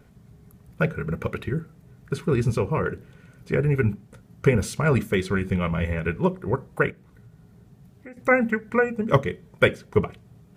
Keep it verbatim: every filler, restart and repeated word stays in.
I could have been a puppeteer. This really isn't so hard. See, I didn't even paint a smiley face or anything on my hand. It looked, it worked great. It's time to play the... Okay, thanks. Goodbye.